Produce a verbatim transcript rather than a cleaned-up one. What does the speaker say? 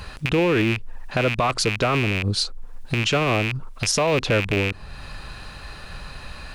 Dory had a box of dominoes, and John a solitaire board.